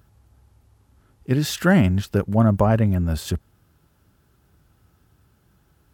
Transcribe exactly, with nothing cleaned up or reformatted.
It is strange that one abiding in the